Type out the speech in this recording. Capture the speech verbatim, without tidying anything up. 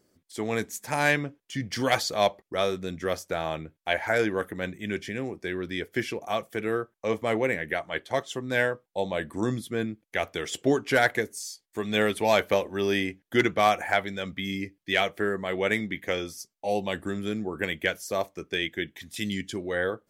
So when it's time to dress up rather than dress down, I highly recommend Indochino. They were the official outfitter of my wedding. I got my tux from there. All my groomsmen got their sport jackets from there as well. I felt really good about having them be the outfitter of my wedding because all of my groomsmen were going to get stuff that they could continue to wear